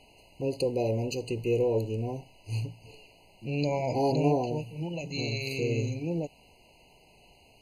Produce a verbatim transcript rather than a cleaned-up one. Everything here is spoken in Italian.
Molto bello, mangiate i piroghi, no? No, Ah, non ho no. trovato nulla di... Ok. nulla